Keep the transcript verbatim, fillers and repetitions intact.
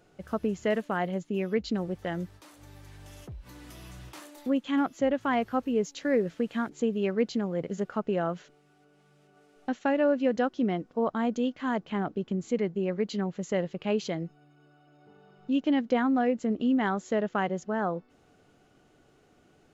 a copy certified has the original with them. We cannot certify a copy as true if we can't see the original it is a copy of. A photo of your document or I D card cannot be considered the original for certification. You can have downloads and emails certified as well.